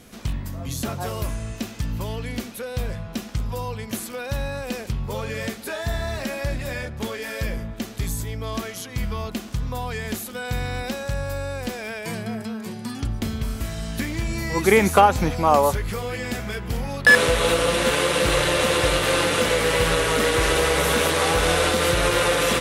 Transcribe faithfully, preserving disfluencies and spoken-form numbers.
I zato volim te, volim sve, bolje te, lijepo je, ti si moj život, moje sve. U Green kasniš malo.